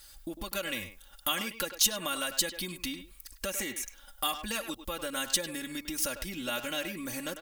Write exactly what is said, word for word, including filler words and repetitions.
उपकरणे आणि कच्च्या मालाच्या किमती तसेच आपल्या उत्पादनाच्या निर्मितीसाठी लागणारी मेहनत